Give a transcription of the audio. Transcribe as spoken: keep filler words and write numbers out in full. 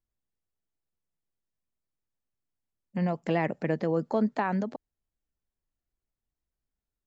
No, no, claro, pero te voy contando